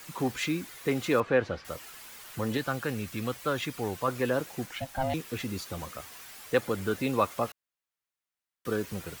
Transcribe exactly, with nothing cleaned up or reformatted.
खुबशीं तेंची अफेर्स आसतात, म्हणजे तांकां नितिमत्ता अशी पळोवपाक गेल्यार खुबशांनी अशी दिसता म्हाका. त्या पद्दतीन वागपाक प्रयत्न करता.